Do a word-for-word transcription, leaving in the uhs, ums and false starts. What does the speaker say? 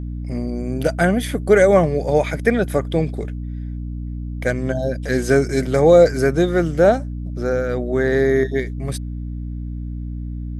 إمم، لأ أنا ماليش في الكوري أوي، هو هو حاجتين اللي اتفرجتهم كوري، كان ذا اللي هو The Devil ده ذا ومس